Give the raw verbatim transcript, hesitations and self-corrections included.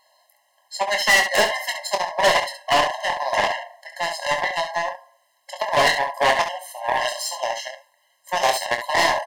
So we find everything to the right out of the line because every number to the right of greater than four is a solution for this inequality.